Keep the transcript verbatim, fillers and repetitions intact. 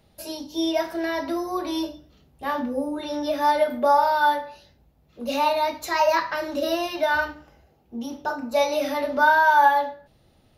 सीखी रखना दूरी, ना भूलेंगे हर बार। गहरा छाया अंधेरा, दीपक जले हर बार।